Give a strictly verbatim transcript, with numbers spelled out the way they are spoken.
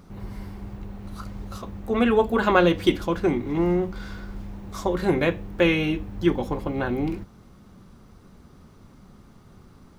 กูไม่รู้ว่ากูทำอะไรผิดเขาถึงเขาถึงได้ไปอยู่กับคนคนนั้น